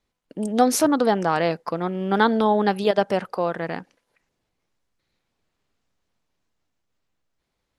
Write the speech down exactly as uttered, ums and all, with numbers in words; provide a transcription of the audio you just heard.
Non sanno dove andare, ecco, non, non hanno una via da percorrere.